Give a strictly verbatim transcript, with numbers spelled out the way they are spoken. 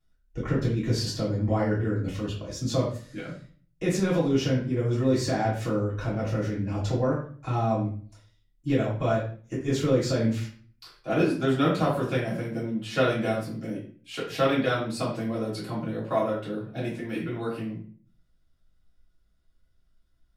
the crypto ecosystem and why you're here in the first place. And so yeah. it's an evolution. You know, it was really sad for Combat Treasury not to work. Um, you know, but it, it's really exciting. That is, there's no tougher thing, I think, than shutting down something, sh- shutting down something, whether it's a company or product or anything that you've been working